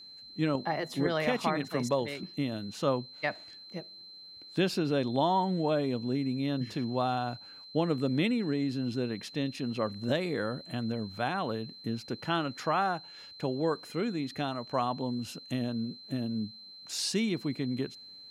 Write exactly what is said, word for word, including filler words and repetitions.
you know, uh, it's we're really catching a hard it from both ends. So yep, yep. This is a long way of leading into why one of the many reasons that extensions are there and they're valid is to kind of try to work through these kind of problems and and see if we can get